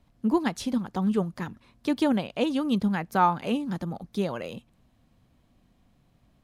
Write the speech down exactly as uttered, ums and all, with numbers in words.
毋过我試圖我當勇敢，叫叫呢，誒有人同我撞，誒我都冇叫咧。